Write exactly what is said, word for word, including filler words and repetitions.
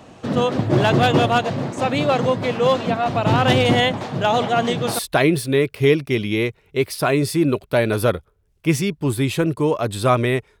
तो लगभग लगभग सभी वर्गों के लोग यहाँ पर आ रहे हैं राहुल गांधी को। स्टाइन्स ने खेल के लिए एक साइंसी नुक्ता नज़र, किसी पोजीशन को अज्जा में